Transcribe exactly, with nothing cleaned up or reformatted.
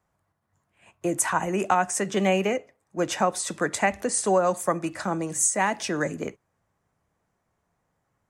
It's highly oxygenated, which helps to protect the soil from becoming saturated.